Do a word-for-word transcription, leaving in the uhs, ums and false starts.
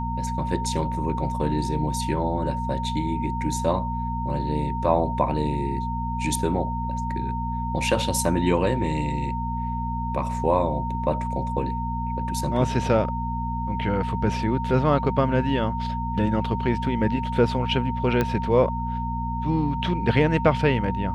Parce qu'en fait, si on peut contrôler les émotions, la fatigue et tout ça, on n'allait pas en parler justement. Parce que on cherche à s'améliorer, mais parfois, on peut pas tout contrôler. Tu vois, tout Non, simplement. c'est ça. Donc, euh, faut passer outre. De toute façon, un copain me l'a dit, hein. Il a une entreprise, tout. Il m'a dit, de toute façon, le chef du projet, c'est toi. Tout, tout, rien n'est parfait, il m'a dit, hein.